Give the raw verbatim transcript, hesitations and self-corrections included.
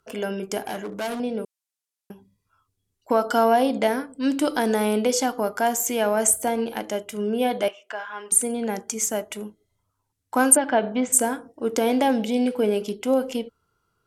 kilomita arobaini. Kwa kawaida, mtu anaendesha kwa kasi ya wastani atatumia dakika hamsini na tisa tu. Kwanza kabisa, utaenda mjini kwenye kituo kipi